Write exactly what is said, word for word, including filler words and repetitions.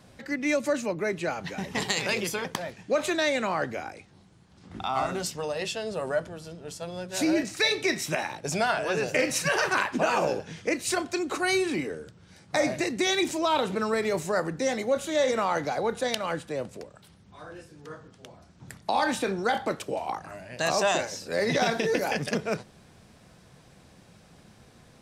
Record deal? First of all, great job, guys. Thank you, sir. What's an A and R guy? Uh, Artist relations or represent or something like that? See, you'd think it's that. It's not, is it? It's not, no. It's something crazier. Hey, right. Danny Filato's been on radio forever. Danny, what's the A and R guy? What's A and R stand for? Artist and repertoire. Artist and repertoire. All right. That's okay. Us. There you go. There you go.